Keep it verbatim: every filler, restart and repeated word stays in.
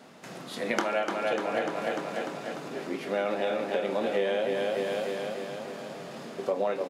Set him right up, right up, right up, right up, right up. Reach around him, hit him on the head. If I wanted to